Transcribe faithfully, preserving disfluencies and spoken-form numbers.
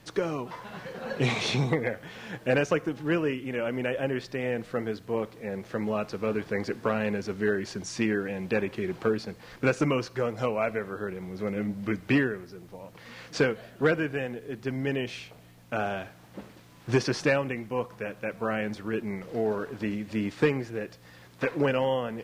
let's go. And it's like the really, you know, I mean, I understand from his book and from lots of other things that Brian is a very sincere and dedicated person. But that's the most gung-ho I've ever heard him, was when it, with beer was involved. So rather than uh, diminish uh, this astounding book that, that Brian's written, or the, the things that, that went on